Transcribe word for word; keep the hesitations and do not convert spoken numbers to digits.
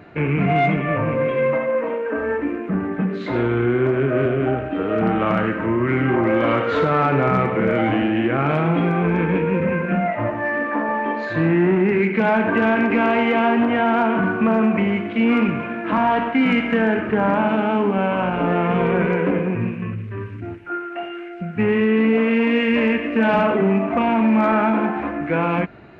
Selai bulu laksana belian, sigap dan gayanya membikin hati tertawa. Beta umpama gaya